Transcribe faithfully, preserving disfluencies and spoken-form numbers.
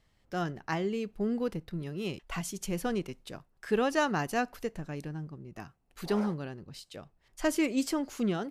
알리 봉고 대통령이 다시 재선이 됐죠. 그러자마자 쿠데타가 일어난 겁니다. 부정선거라는 것이죠. 사실 이천구 년